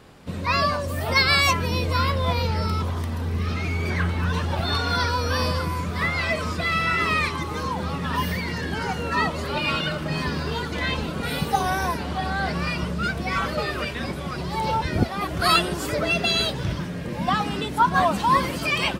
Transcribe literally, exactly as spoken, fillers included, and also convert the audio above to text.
Swimming! Now we need some more.